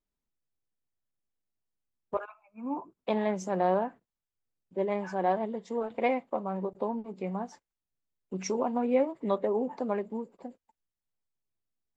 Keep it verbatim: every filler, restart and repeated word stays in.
Por lo mínimo, en la ensalada, de la ensalada es lechuga crespa, mango tome, ¿qué más? ¿Lechuga no lleva? ¿No te gusta? ¿No le gusta?